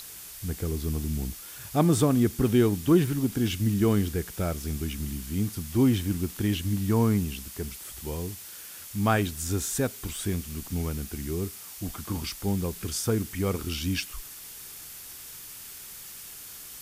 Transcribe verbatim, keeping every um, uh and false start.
naquela zona do mundo. A Amazónia perdeu dois vírgula três milhões de hectares em dois mil e vinte, dois vírgula três milhões de campos de futebol, mais dezassete por cento do que no ano anterior, o que corresponde ao terceiro pior registro